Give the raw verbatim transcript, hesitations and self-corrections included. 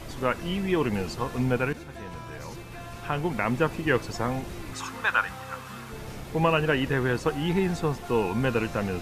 선수가 이 위에 오르면서 은메달을 차지했는데요. 한국 남자 피겨 역사상 선메달입니다. 뿐만 아니라 이 대회에서 이혜인 선수도 은메달을 따면서